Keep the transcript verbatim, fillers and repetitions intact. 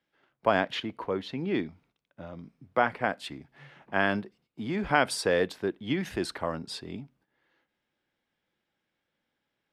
by actually quoting you, um, back at you. And you have said that youth is currency.